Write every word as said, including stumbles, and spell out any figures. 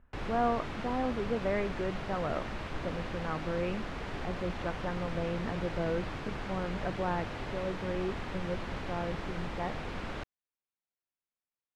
Well, Giles is a very good fellow, said Mister Nalbury, as they struck down the lane under boughs which formed a black filigree in which the stars soon set.